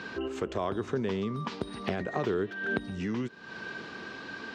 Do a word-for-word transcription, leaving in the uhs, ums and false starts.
photographer name, and other use